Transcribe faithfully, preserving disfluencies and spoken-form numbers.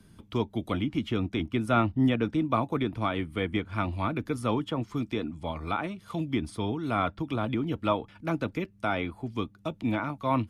thuộc Cục Quản lý Thị trường tỉnh Kiên Giang nhận được tin báo qua điện thoại về việc hàng hóa được cất giấu trong phương tiện vỏ lãi không biển số là thuốc lá điếu nhập lậu đang tập kết tại khu vực ấp Ngã Con,